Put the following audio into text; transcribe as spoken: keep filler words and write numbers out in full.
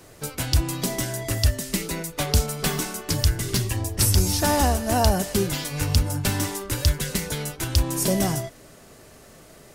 Sishaya ngaphi ngoma Sena